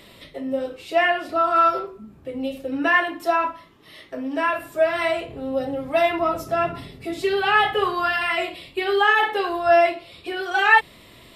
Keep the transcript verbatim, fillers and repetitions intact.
And the shadows long beneath the mountaintop. I'm not afraid when the rain won't stop, 'cause you light the way, you light the way, you light